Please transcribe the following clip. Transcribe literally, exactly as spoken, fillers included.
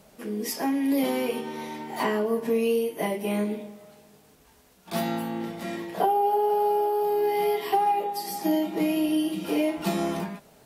And someday I will breathe again. Oh, it hurts to be here.